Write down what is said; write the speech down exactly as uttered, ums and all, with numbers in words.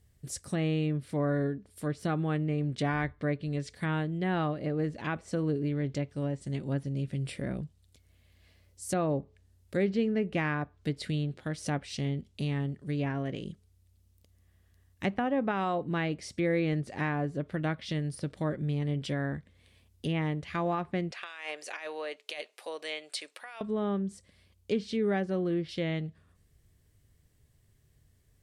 claim for for someone named Jack breaking his crown. No, it was absolutely ridiculous, and it wasn't even true. So, bridging the gap between perception and reality. I thought about my experience as a production support manager and how oftentimes I would get pulled into problems, issue resolution,